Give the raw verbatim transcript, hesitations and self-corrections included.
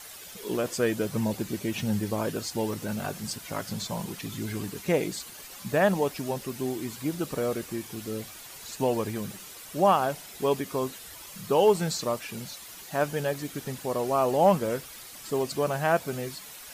let's say that the multiplication and divide are slower than add and subtract and so on, which is usually the case, then what you want to do is give the priority to the slower unit. Why? Well, because those instructions have been executing for a while longer, so what's going to happen is